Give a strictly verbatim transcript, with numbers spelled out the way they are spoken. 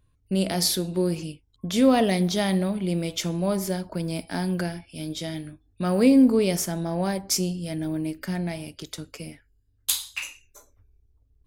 Ni asubuhi. Jua la njano limechomoza kwenye anga ya njano. Mawingu ya samawati yanaonekana yakitokea.